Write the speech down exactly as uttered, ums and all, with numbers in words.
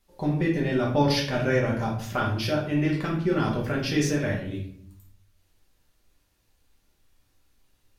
Compete nella Porsche Carrera Cup Francia e nel campionato francese rally.